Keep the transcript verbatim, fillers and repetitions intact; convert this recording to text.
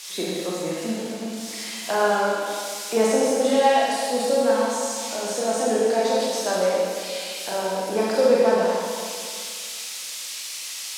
Uh, já si myslím, že spoustu nás uh, si vlastně nedokáže představit, uh, jak to vypadá.